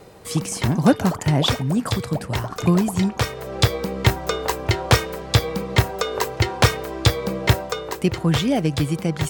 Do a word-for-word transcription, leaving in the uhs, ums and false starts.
Fiction, reportage, micro-trottoir, poésie. Des projets avec des établissements